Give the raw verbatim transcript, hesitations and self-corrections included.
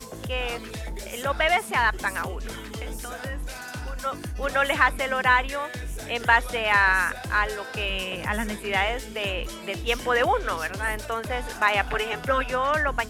que los bebés se adaptan a uno. Entonces uno, uno les hace el horario en base a, a lo que a las necesidades de, de tiempo de uno, ¿verdad? Entonces, vaya, por ejemplo, yo los baños